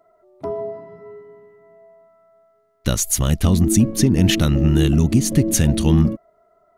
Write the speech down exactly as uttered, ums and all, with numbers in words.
Das zweitausendsiebzehn entstandene Logistikzentrum